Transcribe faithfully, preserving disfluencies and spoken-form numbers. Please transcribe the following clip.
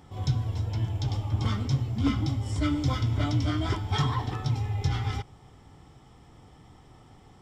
Someone from the night.